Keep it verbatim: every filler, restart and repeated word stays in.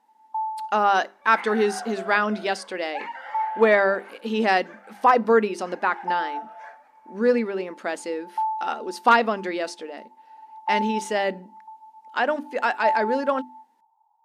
uh, after his, his round yesterday, where he had five birdies on the back nine. Really, really impressive. Uh, it was five under yesterday. And he said, I don't, I, I really don't